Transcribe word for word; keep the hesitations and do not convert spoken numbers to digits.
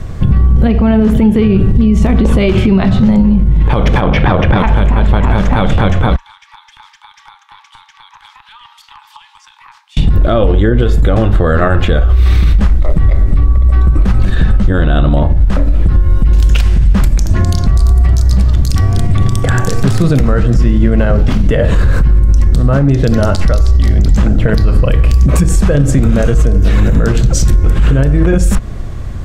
like one of those things that you, you start to say too much and then you... Pouch, pouch, pouch, pouch, pouch, pouch, pouch, pouch, pouch, pouch, pouch. Oh, you're just going for it, aren't you? You're an animal. God, if this was an emergency, you and I would be dead. Remind me to not trust you in, in terms of like dispensing medicines in an emergency. Can I do this?